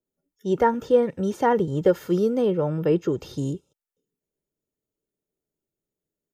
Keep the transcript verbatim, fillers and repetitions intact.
以当天弥撒礼仪的福音内容为主题。